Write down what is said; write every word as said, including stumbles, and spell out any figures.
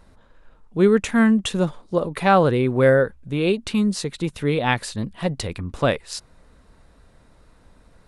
We returned to the locality where the eighteen sixty-three accident had taken place.